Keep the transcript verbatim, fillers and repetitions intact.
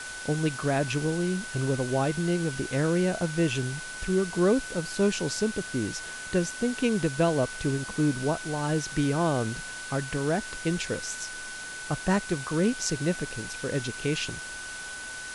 Only gradually and with a widening of the area of vision through a growth of social sympathies does thinking develop to include what lies beyond our direct interests, a fact of great significance for education.